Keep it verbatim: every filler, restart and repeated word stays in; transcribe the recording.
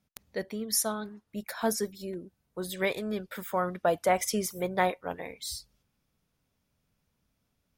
The theme song "Because of You" was written and performed by Dexys Midnight Runners.